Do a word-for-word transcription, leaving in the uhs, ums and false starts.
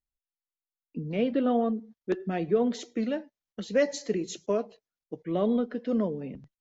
Yn Nederlân wurdt mahjong spile as wedstriidsport op lanlike toernooien.